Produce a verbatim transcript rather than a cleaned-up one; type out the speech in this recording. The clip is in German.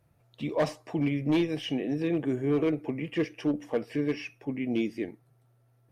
Die ostpolynesischen Inseln gehören politisch zu Französisch-Polynesien.